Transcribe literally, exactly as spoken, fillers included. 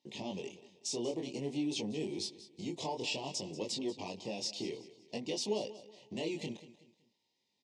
comedy, celebrity interviews, or news, you call the shots on what's in your podcast queue. And guess what? Now you can